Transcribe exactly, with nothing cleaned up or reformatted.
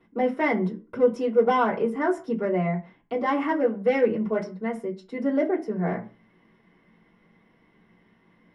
My friend Clotilde Robard is housekeeper there, and I have a very important message to deliver to her."